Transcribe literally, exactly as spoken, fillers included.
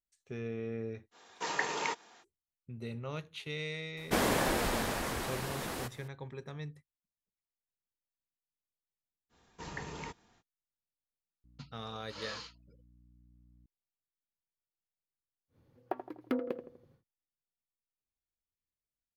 Este, de noche el sensor no funciona completamente. Ah, ya.